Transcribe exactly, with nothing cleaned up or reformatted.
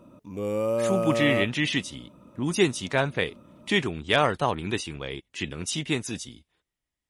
殊不知人之视己，如见其肝肺，这种掩耳盗铃的行为只能欺骗自己。